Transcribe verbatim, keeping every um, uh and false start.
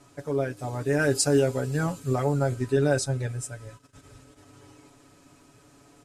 Karakola eta barea etsaiak baino lagunak direla esan genezake.